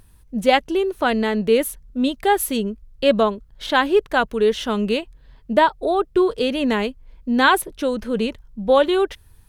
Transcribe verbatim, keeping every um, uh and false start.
Jacqueline Fernandez, Mika Singh এবং শাহিদ কাপুরের সঙ্গে দ্য ও টু এরিনায় নাজ চৌধুরীর বলিউড